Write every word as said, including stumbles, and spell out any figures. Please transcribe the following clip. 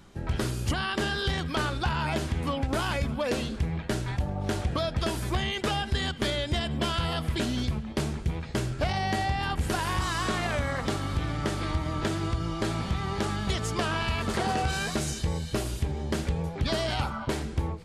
Trying to live my life the right way, but the flames are nipping at my feet. Hellfire, it's my curse. Yeah.